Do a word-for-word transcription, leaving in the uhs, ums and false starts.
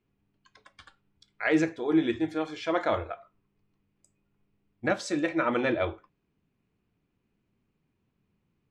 عايزك تقول لي الاثنين في نفس الشبكه ولا لا. نفس اللي احنا عملناه الاول.